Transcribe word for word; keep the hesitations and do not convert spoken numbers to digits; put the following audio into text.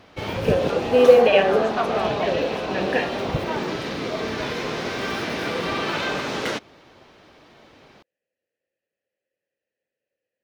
kiểu đi lên đèo luôn, xong rồi kiểu ngắm cảnh.